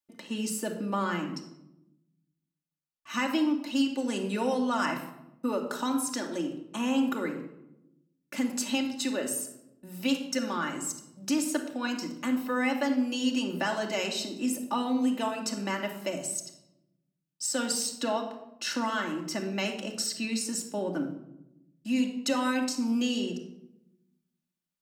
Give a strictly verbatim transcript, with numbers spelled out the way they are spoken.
peace of mind. Having people in your life who are constantly angry, contemptuous, victimized, disappointed, and forever needing validation is only going to manifest. So stop trying to make excuses for them. You don't need